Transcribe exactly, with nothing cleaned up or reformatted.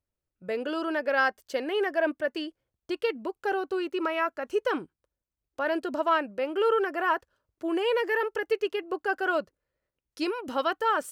बेङ्गलूरुनगरात् चेन्नैनगरं प्रति ticket book करोतु इति मया कथितम्, परन्तु भवान् बेङ्गलूरुनगरात् पुणेनगरं प्रति टिकेट् बुक् अकरोत्। किं भवता